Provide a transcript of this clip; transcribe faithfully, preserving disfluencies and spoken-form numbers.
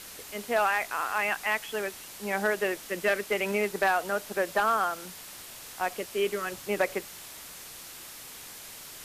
until I, I actually was, you know, heard the, the devastating news about Notre Dame uh, Cathedral and you know, like